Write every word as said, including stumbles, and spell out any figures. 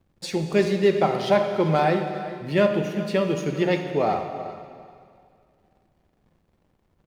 L'association présidée par Jacques Commaille vient au soutien de ce directoire.